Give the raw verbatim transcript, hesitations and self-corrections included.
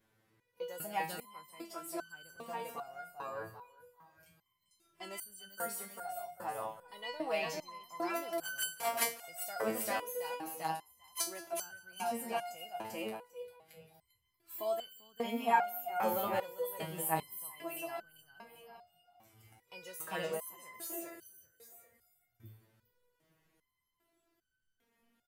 It doesn't have to be perfect, plus you hide it with a flower. And this is your first petal. Another way to do a rounded petal is start with a step, step, rip about three inches of duct tape, fold it, fold it in half, a little bit of sticky side still pointing up, and just cut it with scissors.